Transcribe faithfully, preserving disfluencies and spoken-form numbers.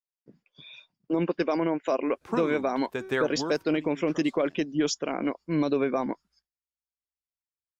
Non potevamo non farlo, dovevamo, per rispetto nei confronti di qualche dio strano, ma dovevamo.